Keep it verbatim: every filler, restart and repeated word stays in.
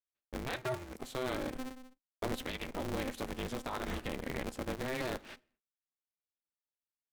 mandag, og så øh, kommer vi tilbage igen på uger efter, fordi så starter vi igen, igen. Så det bliver ikke